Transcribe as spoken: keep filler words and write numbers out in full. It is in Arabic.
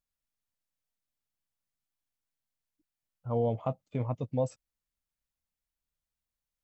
هو محط في محطة مصر.